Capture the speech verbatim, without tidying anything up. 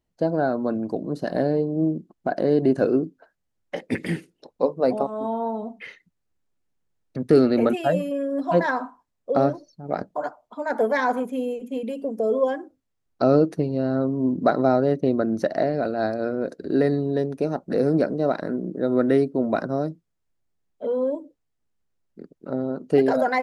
chắc là mình cũng sẽ phải đi thử. Ủa, vậy còn Ồ, thường thì thế mình thì thấy hôm thấy nào, ừ, ờ sao bạn? hôm nào, hôm nào tớ vào thì thì thì đi cùng tớ luôn. ờ thì ờ, bạn vào đây thì mình sẽ gọi là lên lên kế hoạch để hướng dẫn cho bạn rồi mình đi cùng bạn thôi. Ừ, Ờ, thế thì cậu dạo này